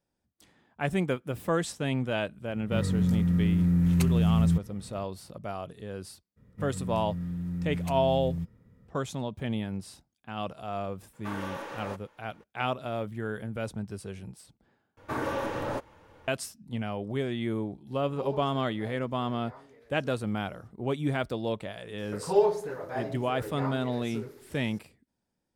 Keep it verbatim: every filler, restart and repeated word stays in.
I think the the first thing that, that investors need to be brutally honest with themselves about is, first of all, take all personal opinions out of the out of the out, out of your investment decisions. That's, you know, whether you love Obama or you hate Obama, that doesn't matter. What you have to look at is, do I fundamentally think